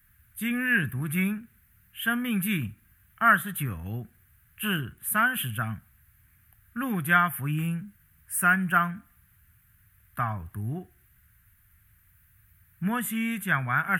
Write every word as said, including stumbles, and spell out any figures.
今日读经，申命记二十九至三十章，路加福音三章。导读。摩西讲完二